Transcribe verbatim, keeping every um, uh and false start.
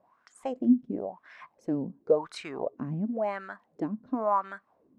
to say thank you. So go to I am whim dot com